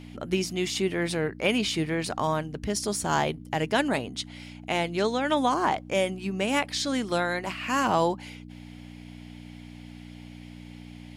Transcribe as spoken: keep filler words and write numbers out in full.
these new shooters or any shooters on the pistol side at a gun range. And you'll learn a lot, and you may actually learn how